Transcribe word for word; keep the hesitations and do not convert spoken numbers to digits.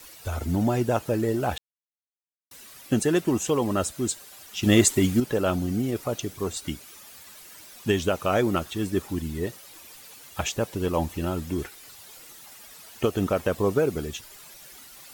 dar numai dacă le lași. Înțeleptul Solomon a spus, cine este iute la mânie face prostii. Deci dacă ai un acces de furie, așteaptă-te la un final dur. Tot în cartea Proverbele,